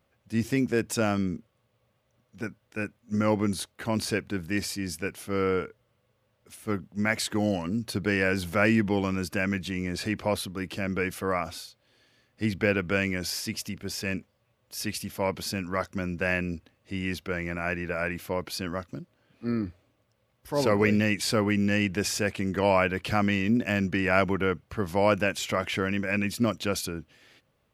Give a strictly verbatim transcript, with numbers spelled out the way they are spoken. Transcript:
Do you think that um, that that Melbourne's concept of this is that for for Max Gawn to be as valuable and as damaging as he possibly can be for us, he's better being a sixty percent, sixty-five percent ruckman than he is being an eighty to eighty-five percent ruckman? Mm. Probably. So we need so we need the second guy to come in and be able to provide that structure, and and it's not just a